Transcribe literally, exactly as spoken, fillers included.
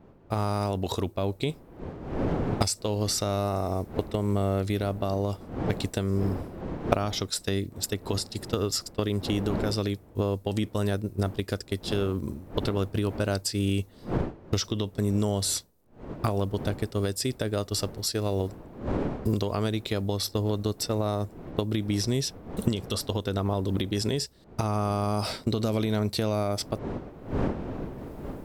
alebo chrupavky. A z toho sa potom vyrábal taký ten prášok z tej, z tej kosti, kto, s ktorým ti dokázali povyplňať, napríklad keď potrebovali pri operácii trošku doplniť nos alebo takéto veci, tak ale to sa posielalo do Ameriky a bol z toho docela dobrý biznis. Niekto z toho teda mal dobrý biznis a dodávali nám tela spat-